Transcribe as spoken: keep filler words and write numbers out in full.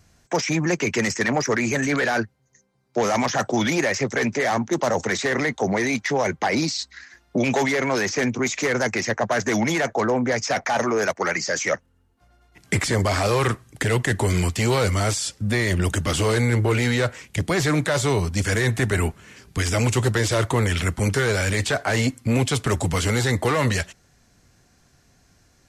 posible que quienes tenemos origen liberal podamos acudir a ese Frente Amplio para ofrecerle, como he dicho, al país un gobierno de centro izquierda que sea capaz de unir a Colombia y sacarlo de la polarización. Ex embajador, creo que con motivo además de lo que pasó en Bolivia, que puede ser un caso diferente, pero pues da mucho que pensar con el repunte de la derecha, hay muchas preocupaciones en Colombia.